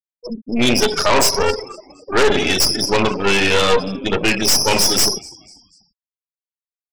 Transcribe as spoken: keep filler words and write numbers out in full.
means of transport, really, is, is one of the um, you know, biggest sponsors